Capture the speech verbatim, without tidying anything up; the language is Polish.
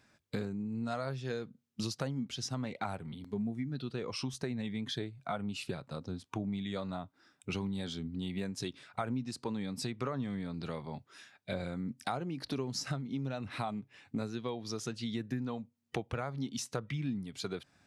Na razie zostańmy przy samej armii, bo mówimy tutaj o szóstej największej armii świata. To jest pół miliona żołnierzy mniej więcej. Armii dysponującej bronią jądrową. Armii, którą sam Imran Khan nazywał w zasadzie jedyną poprawnie i stabilnie przede wszystkim